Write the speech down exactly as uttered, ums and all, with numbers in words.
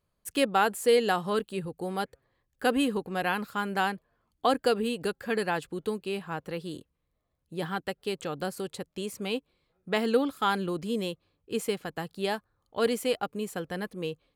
اس کے بعد سے لاہور کی حکومت کبھی حکمران خاندان اور کبھی گکھڑ راجپوتوں کے ہاتھ رہی یہاں تک کہ چودہ سو چھتیس میں بہلول خان لودھی نے اسے فتح کیا اور اسے اپنی سلطنت میں